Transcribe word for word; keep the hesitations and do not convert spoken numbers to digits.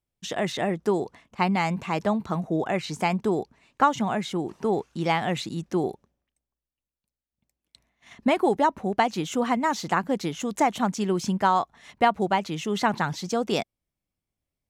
是二十二度，台南、台东、澎湖二十三度，高雄二十五度，宜兰二十一度。美股标普五百指数和纳史达克指数再创纪录新高，标普五百指数上涨十九点，